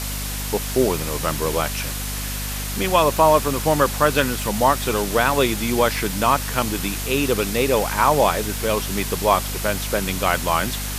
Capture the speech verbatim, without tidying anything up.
before the November election. Meanwhile, the fallout from the former president's remarks at a rally, the U S should not come to the aid of a NATO ally that fails to meet the bloc's defense spending guidelines.